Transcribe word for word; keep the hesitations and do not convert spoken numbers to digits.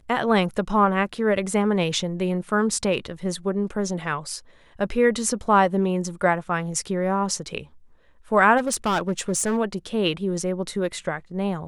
At length, upon accurate examination, the infirm state of his wooden prison house appeared to supply the means of gratifying his curiosity, for out of a spot which was somewhat decayed he was able to extract a nail.